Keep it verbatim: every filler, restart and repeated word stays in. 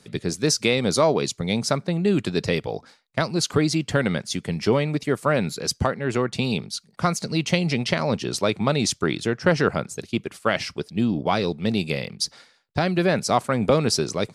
because this game is always bringing something new to the table. Countless crazy tournaments you can join with your friends as partners or teams. Constantly changing challenges like money sprees or treasure hunts that keep it fresh with new wild minigames. Timed events offering bonuses like